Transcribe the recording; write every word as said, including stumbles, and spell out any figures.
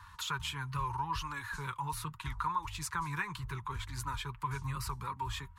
trzeć do różnych osób kilkoma uściskami ręki, tylko jeśli zna się odpowiednie osoby albo się